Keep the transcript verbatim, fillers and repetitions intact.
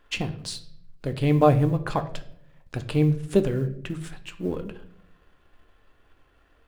chance there came by him a cart that came thither to fetch wood.